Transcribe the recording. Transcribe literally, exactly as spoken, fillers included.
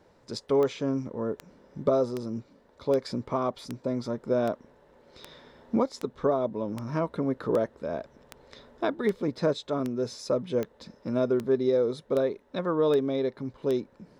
distortion, or it buzzes and clicks and pops and things like that. What's the problem? How can we correct that? I briefly touched on this subject in other videos, but I never really made a complete